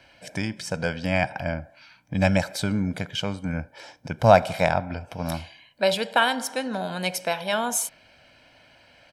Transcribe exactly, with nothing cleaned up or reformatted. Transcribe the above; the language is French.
Puis ça devient euh, une amertume ou quelque chose de, de pas agréable pour nous. Ben, je vais te parler un petit peu de mon, mon expérience.